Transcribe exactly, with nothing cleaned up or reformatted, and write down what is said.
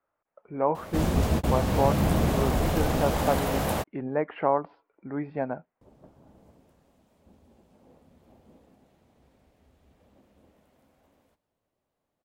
Laughlin was born into a middle-class family in Lake Charles, Louisiana.